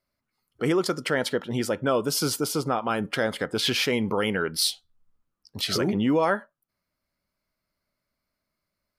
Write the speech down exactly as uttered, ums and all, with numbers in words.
But he looks at the transcript and he's like, no, this is this is not my transcript. This is Shane Brainard's. And she's Who? like, and you are?